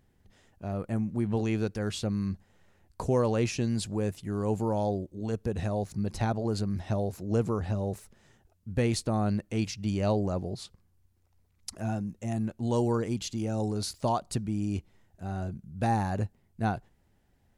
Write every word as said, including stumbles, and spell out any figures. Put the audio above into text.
Uh, and we believe that there's some correlations with your overall lipid health, metabolism health, liver health based on H D L levels. Um, and lower H D L is thought to be uh, bad. Now,